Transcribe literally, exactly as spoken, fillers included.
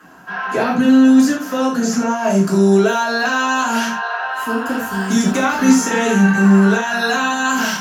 Got me losing focus like ooh la la. You got me saying ooh la la.